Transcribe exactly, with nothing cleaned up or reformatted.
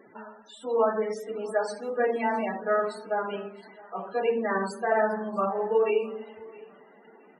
v súlade s tými zasľúbeniami a proroctvami, o ktorých nám stará zmluva hovorí,